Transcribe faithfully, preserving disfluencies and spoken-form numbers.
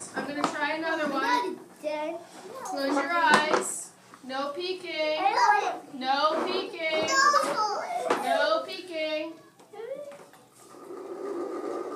I'm going to try another one. Close your eyes. No peeking. No peeking. No peeking.